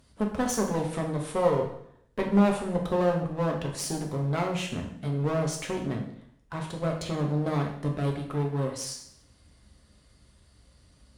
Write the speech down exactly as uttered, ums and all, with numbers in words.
but possibly from the fall, but more from the prolonged want of suitable nourishment and worse treatment. After that terrible night, the baby grew worse.